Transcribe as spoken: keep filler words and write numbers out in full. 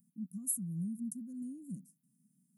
Impossible even to believe it.